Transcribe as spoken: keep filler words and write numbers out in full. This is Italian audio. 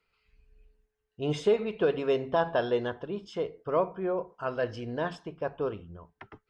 In seguito è diventata allenatrice proprio alla Ginnastica Torino.